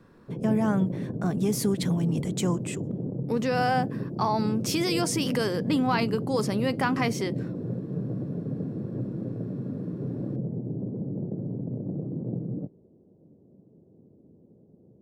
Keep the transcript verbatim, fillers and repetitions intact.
要让、呃、耶稣成为你的救主。我觉得嗯，其实又是一个另外一个过程，因为刚开始